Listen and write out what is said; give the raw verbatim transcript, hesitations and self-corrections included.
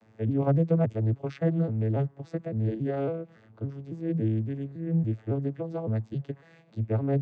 Il y aura des tomates l'année prochaine, mais là, pour cette année, il y a, comme je vous disais, des, des légumes, des fleurs, des plantes aromatiques qui permettent